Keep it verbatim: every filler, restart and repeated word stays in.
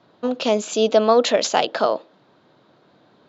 Can see the motorcycle.